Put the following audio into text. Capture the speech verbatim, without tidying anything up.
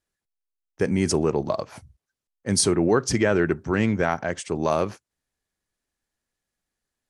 that needs a little love. And so to work together to bring that extra love